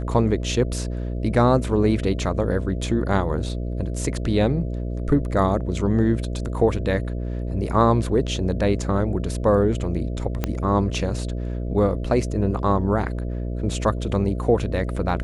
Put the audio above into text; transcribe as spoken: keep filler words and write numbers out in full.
convict ships, the guards relieved each other every two hours, and at six p m the poop guard was removed to the quarter-deck, and the arms which, in the daytime, were disposed on the top of the arm chest, were placed in an arm rack, constructed on the quarter-deck for that